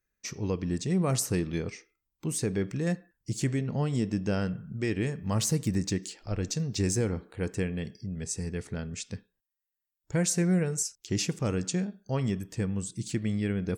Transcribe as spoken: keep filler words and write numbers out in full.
olabileceği varsayılıyor. Bu sebeple iki bin on yediden beri Mars'a gidecek aracın Jezero kraterine inmesi hedeflenmişti. Perseverance keşif aracı on yedi Temmuz iki bin yirmide